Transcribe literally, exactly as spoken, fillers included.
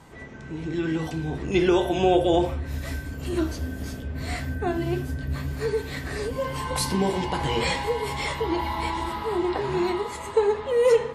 Niloloko mo. Niloko mo ko. Alex. Gusto mo akong patayin? Alex.